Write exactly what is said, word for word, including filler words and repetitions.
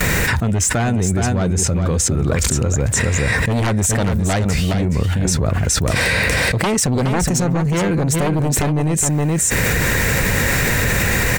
understanding this why the sun goes to the left. So that, and you have this kind of light humor as well. As well. Okay, so we're gonna wrap this up on here. We're gonna stay within ten minutes. Ten minutes.